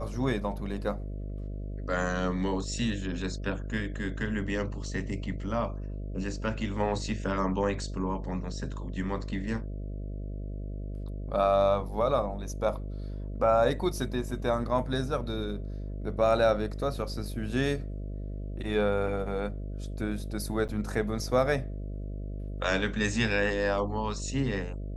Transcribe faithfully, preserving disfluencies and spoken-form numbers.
jouer dans tous les cas. Ben, moi aussi, je- j'espère que, que, que le bien pour cette équipe-là. J'espère qu'ils vont aussi faire un bon exploit pendant cette Coupe du Monde qui vient. Bah voilà, on l'espère. Bah écoute, c'était c'était un grand plaisir de, de parler avec toi sur ce sujet et euh, je te, je te souhaite une très bonne soirée. Ben, le plaisir est à moi aussi. Et